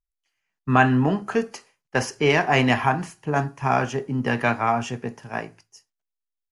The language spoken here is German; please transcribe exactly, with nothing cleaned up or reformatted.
Man munkelt, dass er eine Hanfplantage in der Garage betreibt.